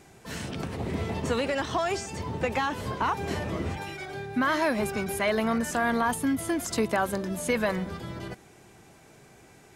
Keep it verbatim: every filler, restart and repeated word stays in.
So we're going to hoist the gaff up. Maho has been sailing on the Soren Larsen since two thousand seven.